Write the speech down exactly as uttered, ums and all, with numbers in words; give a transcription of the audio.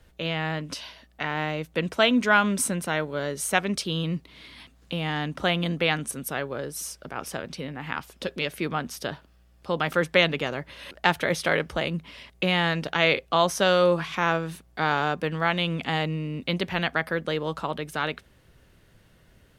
And I've been playing drums since I was seventeen and playing in bands since I was about seventeen and a half. It took me a few months to pull my first band together after I started playing. And I also have uh, been running an independent record label called Exotic